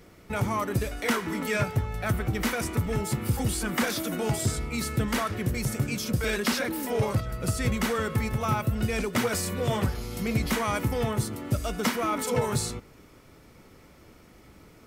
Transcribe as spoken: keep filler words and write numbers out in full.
In the heart of the area, African festivals, fruits and vegetables. Eastern market beats to eat, you better check for. A city where it be live from there to West Swarm. Many drive foreigns, the others drive Taurus.